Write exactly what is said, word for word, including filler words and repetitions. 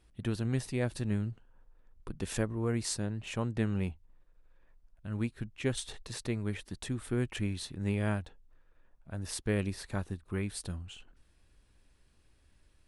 It was a misty afternoon, but the February sun shone dimly, and we could just distinguish the two fir trees in the yard and the sparely scattered gravestones.